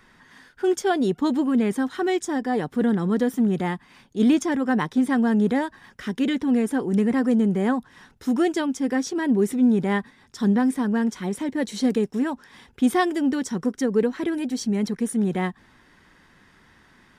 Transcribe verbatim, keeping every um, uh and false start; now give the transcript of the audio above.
흥천 이포 부근에서 화물차가 옆으로 넘어졌습니다. 일, 이 차로가 막힌 상황이라 갓길을 통해서 운행을 하고 있는데요. 부근 정체가 심한 모습입니다. 전방 상황 잘 살펴주셔야겠고요. 비상등도 적극적으로 활용해 주시면 좋겠습니다.